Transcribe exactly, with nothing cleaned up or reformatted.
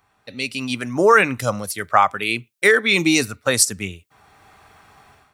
at making even more income with your property, Airbnb is the place to be.